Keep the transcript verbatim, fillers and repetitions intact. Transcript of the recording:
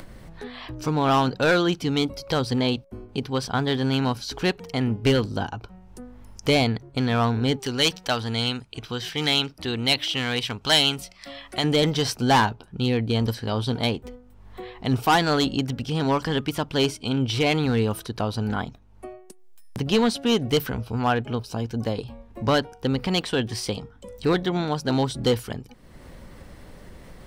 From around early to mid two thousand eight, it was under the name of Script and Build Lab. Then, in around mid to late two thousand eight, it was renamed to Next Generation Planes, and then just Lab near the end of two thousand eight. And finally, it became Work at a Pizza Place in January of two thousand nine. The game was pretty different from what it looks like today, but the mechanics were the same. The order room was the most different.